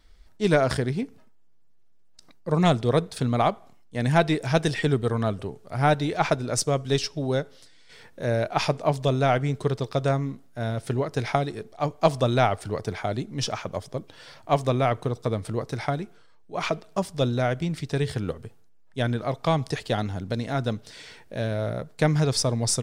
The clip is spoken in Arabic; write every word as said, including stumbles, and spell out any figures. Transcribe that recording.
إلى آخره. رونالدو رد في الملعب، يعني هذه هذا الحلو برونالدو، هذه أحد الأسباب ليش هو أحد أفضل لاعبين كرة القدم في الوقت الحالي، أفضل لاعب في الوقت الحالي، مش أحد أفضل أفضل لاعب كرة قدم في الوقت الحالي، وأحد أفضل لاعبين في تاريخ اللعبة. يعني الأرقام تحكي عنها. البني آدم كم هدف صار موصل